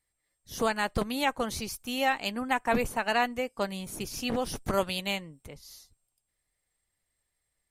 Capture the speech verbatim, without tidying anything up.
Su anatomía consistía en una cabeza grande con incisivos prominentes.